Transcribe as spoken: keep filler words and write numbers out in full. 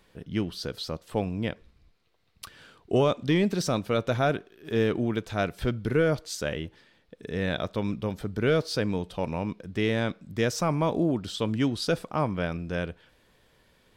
Josef satt fånge. Och det är ju intressant för att det här eh, ordet här förbröt sig, eh, att de, de förbröt sig mot honom. Det, det är samma ord som Josef använder